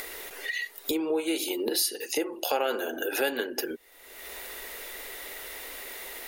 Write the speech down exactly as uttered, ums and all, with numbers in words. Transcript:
Imuyag-ines d imeqqranen, banen-d